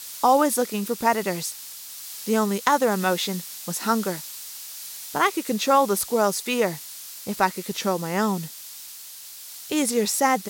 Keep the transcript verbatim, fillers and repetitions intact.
always looking for predators. The only other emotion was hunger. But I could control the squirrel's fear if I could control my own. Easier said